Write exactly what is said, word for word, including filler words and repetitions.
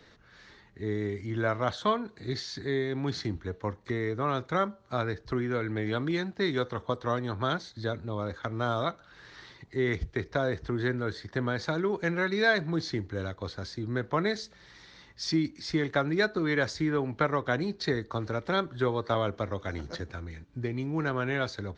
Eh, y la razón es eh, muy simple, porque Donald Trump ha destruido el medio ambiente y otros cuatro años más ya no va a dejar nada. Este, está destruyendo el sistema de salud. En realidad es muy simple la cosa. Si me pones, si, si el candidato hubiera sido un perro caniche contra Trump, yo votaba al perro caniche también. De ninguna manera se lo